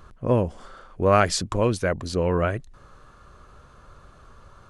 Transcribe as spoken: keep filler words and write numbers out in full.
Oh, well, I suppose that was all right.